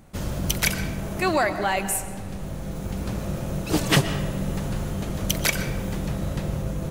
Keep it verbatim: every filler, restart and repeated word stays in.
Good work, Legs.